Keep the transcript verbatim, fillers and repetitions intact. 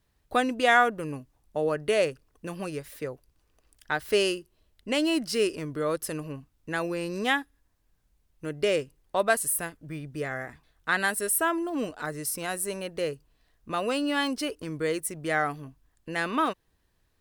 Kwan biara do no, ɔwɔ dɛ ne ho yɛ fɛw. Afei, n'ani gyee mbrɛ ɔte no ho, na wanya no dɛ ɔbɛsesa biribiara. Anansesɛm no mu adesuadze ne dɛ, ma w'enyiwa ngye mbrɛ ete biara ho, na ma